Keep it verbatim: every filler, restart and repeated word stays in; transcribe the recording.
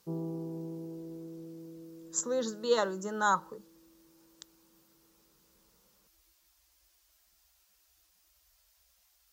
Слышь, Сбер, иди нахуй.